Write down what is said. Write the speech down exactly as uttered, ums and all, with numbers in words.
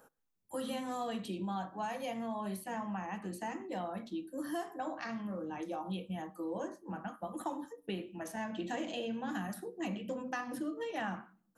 Ôi Giang ơi, chị mệt quá Giang ơi, sao mà từ sáng giờ ấy chị cứ hết nấu ăn rồi lại dọn dẹp nhà cửa mà nó vẫn không hết việc mà sao chị thấy em á hả suốt ngày đi tung tăng sướng đấy à.